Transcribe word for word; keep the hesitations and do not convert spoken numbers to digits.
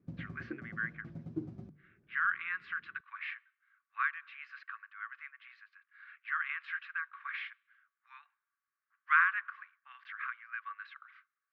Now listen to me very carefully. Your answer to the question, why did Jesus come and do everything that Jesus did? Your answer to that question will radically alter how you live on this earth.